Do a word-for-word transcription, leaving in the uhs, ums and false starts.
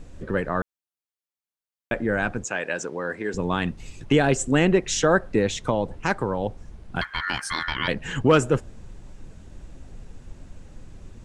great art. Your appetite, as it were. Here's a line. The Icelandic shark dish called hakkarl uh, was the